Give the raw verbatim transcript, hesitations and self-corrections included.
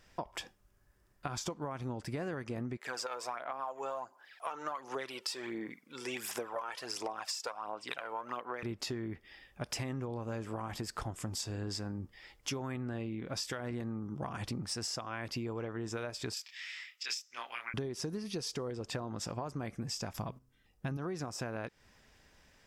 stopped. I stopped writing altogether again because I was like, oh, well, I'm not ready to live the writer's lifestyle. You know, I'm not ready to attend all of those writers' conferences and join the Australian Writing Society or whatever it is. That's just, just not what I want to do. So this is just stories I tell myself. I was making this stuff up. And the reason I say that,